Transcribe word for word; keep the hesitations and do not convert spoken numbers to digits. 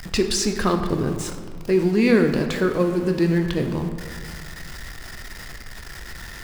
tipsy compliments. They leered at her over the dinner table.